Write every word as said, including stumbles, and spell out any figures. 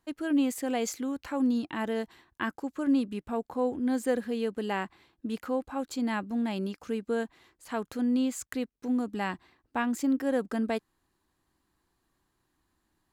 जायफोरनि सोलायस्लु थावनि आरो आखुफोरनि बिफावखौ नोजोर होयोबोला बिखौ फावथिना बुंनायनिख्रुइबो सावथुननि स्क्रिप्त बुङोब्ला बांसिन गोरोबगोन बादि।